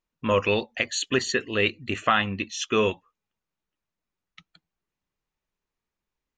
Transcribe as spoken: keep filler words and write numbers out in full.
model explicitly defined its scope.